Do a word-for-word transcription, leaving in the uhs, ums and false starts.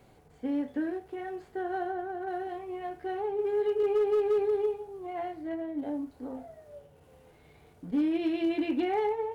Светокемстая кайдиргине зелемсло, дирге